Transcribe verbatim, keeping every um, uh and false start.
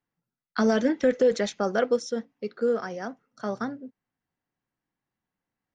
Алардын төртөө жаш балдар болсо, экөө аял, калган